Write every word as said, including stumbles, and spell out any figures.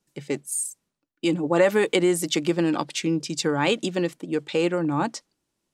if it's, you know, whatever it is that you're given an opportunity to write, even if you're paid or not,